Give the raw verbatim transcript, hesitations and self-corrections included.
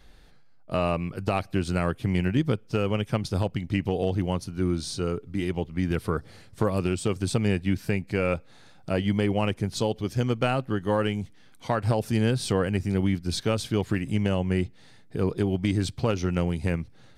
um, doctors in our community, but uh, when it comes to helping people, all he wants to do is uh, be able to be there for, for others. So if there's something that you think uh, uh, you may want to consult with him about regarding heart healthiness or anything that we've discussed, feel free to email me. It'll, it will be his pleasure knowing him